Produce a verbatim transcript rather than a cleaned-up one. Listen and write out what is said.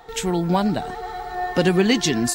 natural wonder, but a religion